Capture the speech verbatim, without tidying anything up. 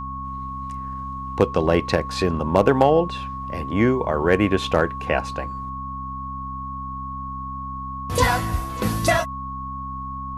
Put the latex in the mother mold and you are ready to start casting.